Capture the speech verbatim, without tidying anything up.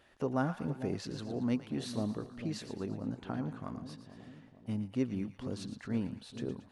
The laughing faces will make you slumber peacefully when the time comes, and give you pleasant dreams, too.